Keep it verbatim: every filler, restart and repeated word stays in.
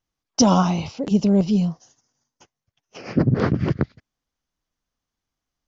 die for either of you.